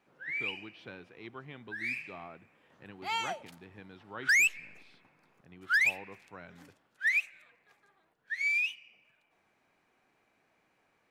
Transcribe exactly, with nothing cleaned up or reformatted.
fulfilled, which says, Abraham believed God, and it was reckoned to him as righteousness, and he was called a friend